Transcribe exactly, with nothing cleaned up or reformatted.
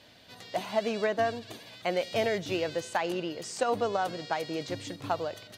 The heavy rhythm and the energy of the Saidi is so beloved by the Egyptian public.